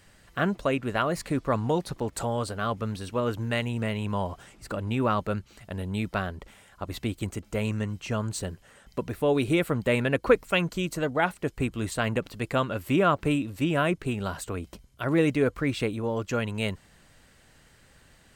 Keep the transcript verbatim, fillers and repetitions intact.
and played with Alice Cooper on multiple tours and albums, as well as many, many more. He's got a new album and a new band. I'll be speaking to Damon Johnson. But before we hear from Damon, a quick thank you to the raft of people who signed up to become a V R P V I P last week. I really do appreciate you all joining in.